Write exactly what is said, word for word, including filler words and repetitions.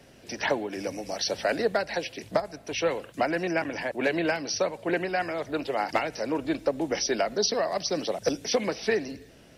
تتحول الى ممارسه فعليه بعد حاجتين، بعد التشاور مع الامين العام الحالي والامين العام السابق والامين العام اللي خدمت معاه، معناتها نور الدين الطبوبي، حسين العباسي وعبد السلام مشرع. ثم الثاني